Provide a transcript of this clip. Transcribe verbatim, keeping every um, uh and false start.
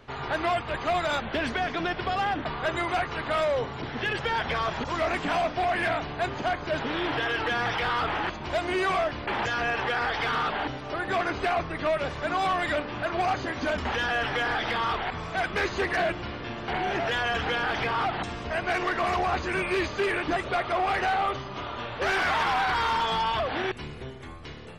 And North Dakota. Dennis Beckham met de bal aan. And New Mexico. Dennis Beckham. We're going to California and Texas. Dennis Beckham. And New York. Dennis Beckham. We're going to South Dakota and Oregon and Washington. Dennis Beckham. And Michigan. Dennis Beckham. And then we're going to Washington, D C to take back the White House. Yeah!